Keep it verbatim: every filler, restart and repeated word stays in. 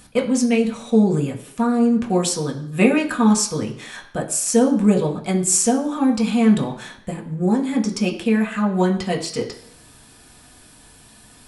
It was made wholly of fine porcelain, very costly, but so brittle and so hard to handle that one had to take care how one touched it.